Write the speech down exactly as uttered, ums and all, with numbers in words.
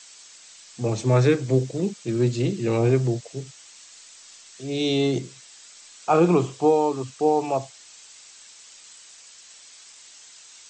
Bon, je mangeais beaucoup, je veux dire, je mangeais beaucoup. Et avec le sport, le sport m'a